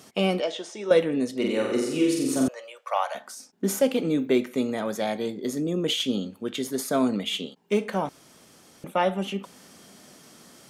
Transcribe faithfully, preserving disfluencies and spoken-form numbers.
and as you'll see later in this video, is used in some of the new products. The second new big thing that was added is a new machine, which is the sewing machine. It costs five hundred